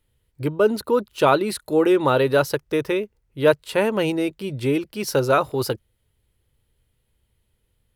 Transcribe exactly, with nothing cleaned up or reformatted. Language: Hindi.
गिब्बंस को चालीस कोड़े मारे जा सकते थे या छः महीने की जेल की सज़ा हो सकती थी।